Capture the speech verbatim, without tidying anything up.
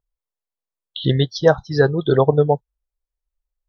Les métiers artisanaux de l'ornementation.